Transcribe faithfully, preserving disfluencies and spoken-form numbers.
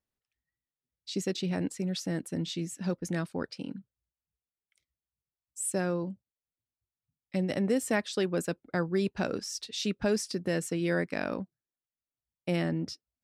She said she hadn't seen her since, and she's Hope is now fourteen. So, and and this actually was a, a repost. She posted this a year ago, and